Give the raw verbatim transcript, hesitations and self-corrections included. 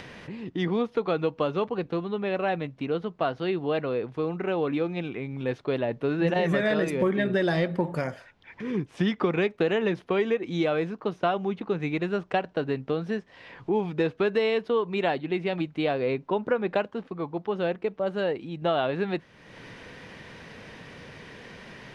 Y justo cuando pasó, porque todo el mundo me agarra de mentiroso, pasó y bueno, eh, fue un rebolión en, en la escuela. Entonces era Ese era demasiado el spoiler divertido. de la época. Sí, correcto, era el spoiler y a veces costaba mucho conseguir esas cartas. Entonces, uff, después de eso, mira, yo le decía a mi tía, eh, cómprame cartas porque ocupo saber qué pasa. Y no, a veces me